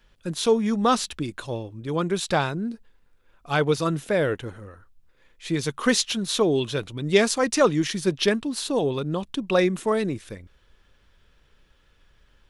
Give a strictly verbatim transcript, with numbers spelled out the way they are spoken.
And so you must be calm, do you understand? I was unfair to her. She is a Christian soul, gentlemen. Yes, I tell you, she's a gentle soul, and not to blame for anything.